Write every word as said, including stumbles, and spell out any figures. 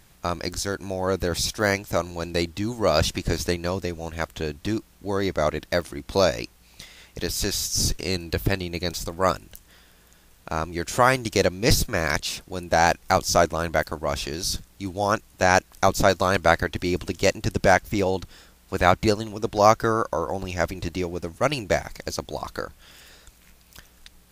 um, exert more of their strength on when they do rush because they know they won't have to do worry about it every play. It assists in defending against the run. Um, you're trying to get a mismatch when that outside linebacker rushes. You want that outside linebacker to be able to get into the backfield without dealing with a blocker or only having to deal with a running back as a blocker.